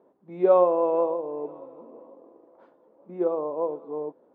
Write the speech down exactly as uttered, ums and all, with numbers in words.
بیا بیا